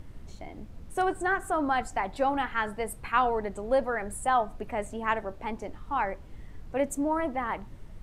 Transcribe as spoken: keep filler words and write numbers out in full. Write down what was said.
So it's not so much that Jonah has this power to deliver himself because he had a repentant heart, but it's more that